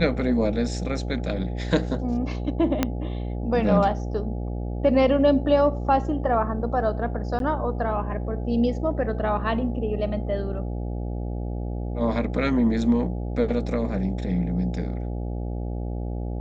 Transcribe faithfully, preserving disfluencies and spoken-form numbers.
No, pero igual es respetable. Mm. Bueno, Dale. vas tú. Tener un empleo fácil trabajando para otra persona o trabajar por ti mismo, pero trabajar increíblemente duro. Trabajar para mí mismo, pero trabajar increíblemente duro.